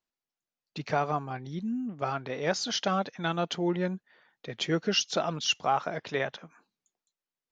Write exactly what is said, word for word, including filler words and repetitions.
Die Karamaniden waren der erste Staat in Anatolien, der Türkisch zur Amtssprache erklärte.